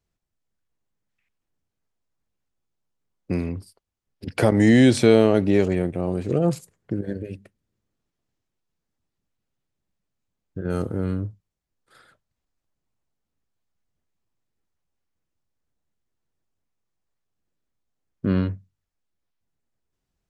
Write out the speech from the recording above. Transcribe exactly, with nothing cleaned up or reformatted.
Hm. Camus ist ja Algerier, glaube ich, oder? Gewählt. Ja, ähm, hm.